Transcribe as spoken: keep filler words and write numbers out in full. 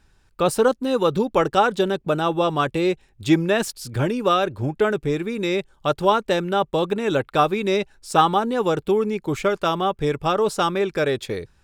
કસરતને વધુ પડકારજનક બનાવવા માટે, જિમ્નેસ્ટ્સ ઘણીવાર ઘૂંટણ ફેરવીને અથવા તેમના પગને લટકાવીને સામાન્ય વર્તુળની કુશળતામાં ફેરફારો સામેલ કરે છે.